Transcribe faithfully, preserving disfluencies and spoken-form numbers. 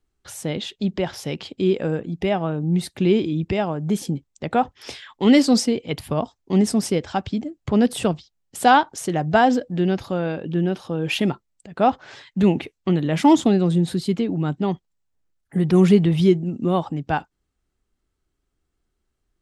sèche, hyper sec et euh, hyper euh, musclé et hyper euh, dessiné, d'accord ? On est censé être fort, on est censé être rapide pour notre survie. Ça, c'est la base de notre, euh, de notre euh, schéma, d'accord ? Donc, on a de la chance, on est dans une société où maintenant, le danger de vie et de mort n'est pas